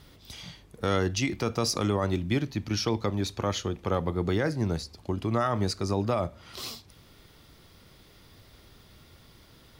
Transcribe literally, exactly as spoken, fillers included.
Джи'та тас'алю аниль бир, ты пришел ко мне спрашивать про богобоязненность? Культу наам, я сказал да.